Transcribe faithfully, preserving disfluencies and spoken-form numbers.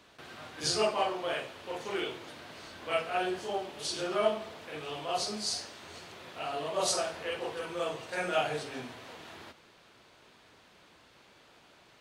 This is not part of my portfolio, but I'll inform Mister Jairam and Lambasan's uh, Lambasa Airport Terminal tender has been